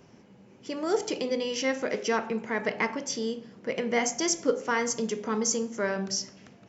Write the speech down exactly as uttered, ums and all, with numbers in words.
he moved to Indonesia for a job in private equity where investors put funds into promising firms